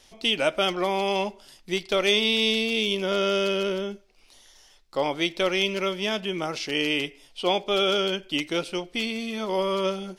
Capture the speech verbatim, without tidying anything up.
Petit lapin blanc, Victorine. Quand Victorine revient du marché, son petit cœur soupire.